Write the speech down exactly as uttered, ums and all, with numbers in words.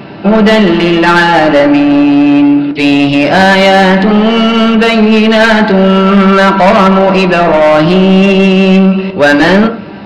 هدى للعالمين فيه آيات بينات مقام إبراهيم ومن